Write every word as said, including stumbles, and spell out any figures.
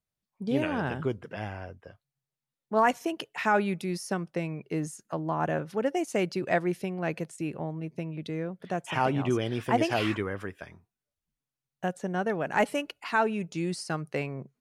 Yeah. You know, the good, the bad. The... Well, I think how you do something is a lot of, what do they say? Do everything like it's the only thing you do? But that's how you else. do anything I is how you do everything. That's another one. I think how you do something